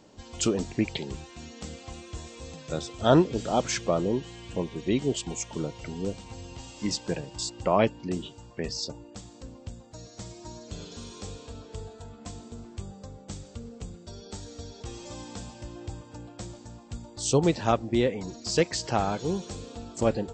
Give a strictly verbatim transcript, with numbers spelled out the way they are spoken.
zu entwickeln. Das An- und Abspannen von Bewegungsmuskulatur ist bereits deutlich besser. Somit haben wir in sechs Tagen vor den